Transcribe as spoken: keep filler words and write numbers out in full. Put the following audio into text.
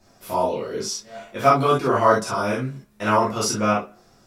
followers. If I'm going through a hard time and I want to post about